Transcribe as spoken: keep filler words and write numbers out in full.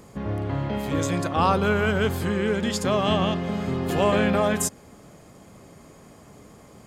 Wir sind alle für dich da, wollen als